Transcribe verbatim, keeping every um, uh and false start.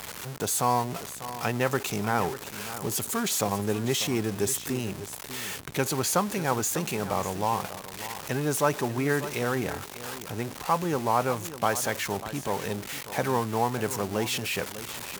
The song I Never Came Out was the first song that initiated this theme because it was something I was thinking about a lot, and it is like a weird area. I think probably a lot of bisexual people in heteronormative relationship